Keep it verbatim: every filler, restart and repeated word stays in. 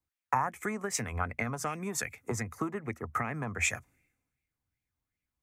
Ad-free listening on Amazon Music is included with your Prime membership.